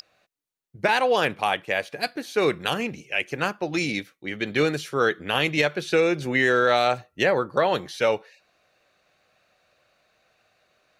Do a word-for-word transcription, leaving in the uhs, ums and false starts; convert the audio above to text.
Battle Line Podcast, episode ninety. I cannot believe we've been doing this for ninety episodes. We're, uh, yeah, we're growing. So